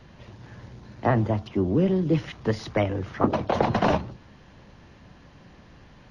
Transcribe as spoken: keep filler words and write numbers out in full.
and that you will lift the spell from it.